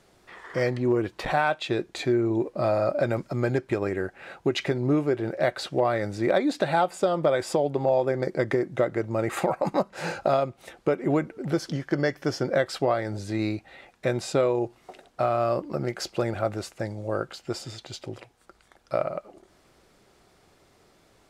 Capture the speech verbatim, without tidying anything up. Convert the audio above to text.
and you would attach it to uh, an, a manipulator, which can move it in X, Y, and Z. I used to have some, but I sold them all. They make, I got good money for them. um, but it would this you could make this in X, Y, and Z. And so uh, let me explain how this thing works. This is just a little uh,